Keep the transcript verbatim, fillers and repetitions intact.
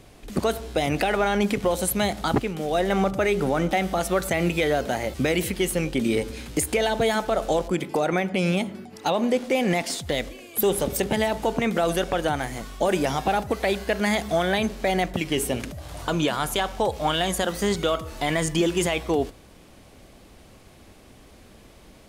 Because pan card बनाने की process में आपके मोबाइल नंबर पर एक वन टाइम पासवर्ड सेंड किया जाता है वेरिफिकेशन के लिए। इसके अलावा यहाँ पर और कोई रिक्वायरमेंट नहीं है। अब हम देखते हैं नेक्स्ट स्टेप। तो सबसे पहले आपको अपने ब्राउज़र पर जाना है और यहाँ पर आपको टाइप करना है ऑनलाइन पैन एप्लीकेशन। अब यहाँ से आपको online services dot N S D L की साइट को